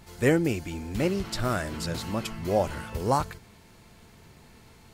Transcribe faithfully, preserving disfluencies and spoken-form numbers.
There may be many times as much water locked